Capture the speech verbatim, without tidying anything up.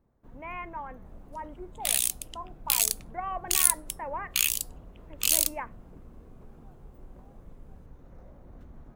แน่นอนวันพิเศษต้องไปรอมานานแต่ว่าอะไรดีอะ